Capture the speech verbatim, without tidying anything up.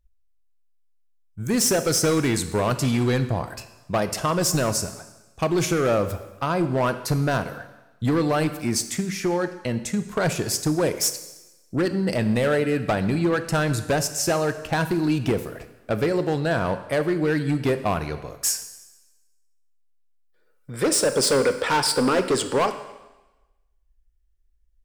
This episode is brought to you in part by Thomas Nelson, publisher of I Want to Matter. Your life is too short and too precious to waste. Written and narrated by New York Times bestseller Kathy Lee Gifford. Available now everywhere you get audiobooks. This episode of Pass the Mic is brought